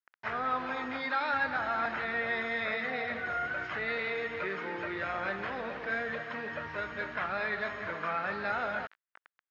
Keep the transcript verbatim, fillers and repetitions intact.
नाम निराला है, सेठ हो या नौकर तू सबका रखवाला।